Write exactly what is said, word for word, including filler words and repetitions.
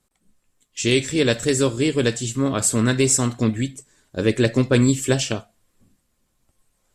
J'ai écrit à la trésorerie relativement à son indécente conduite avec la compagnie Flachat.